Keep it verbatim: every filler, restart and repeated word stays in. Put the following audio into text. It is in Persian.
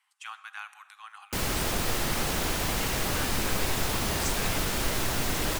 جان به در بردگان حال